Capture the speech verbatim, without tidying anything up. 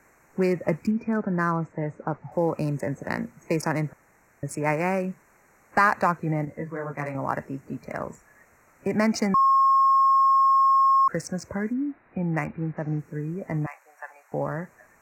with a detailed analysis of the whole Ames incident. It's based on information from the C I A. That document is where we're getting a lot of these details. It mentions Christmas party in nineteen seventy-three and nineteen seventy-four,